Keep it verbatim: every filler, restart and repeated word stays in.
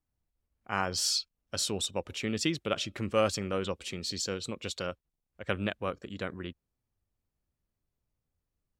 as a source of opportunities, but actually converting those opportunities. So it's not just a, a kind of network that you don't really